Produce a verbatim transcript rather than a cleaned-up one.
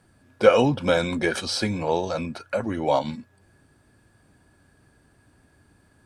The old man gave a signal and everyone